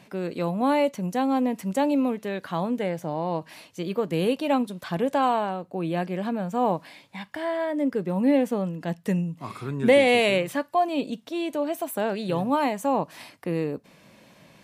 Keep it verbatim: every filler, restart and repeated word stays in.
그 영화에 등장하는 등장인물들 가운데에서 이제 이거 내 얘기랑 좀 다르다고 이야기를 하면서 약간은 그 명예훼손 같은 아, 그런 네, 사건이 있기도 했었어요. 이 영화에서 그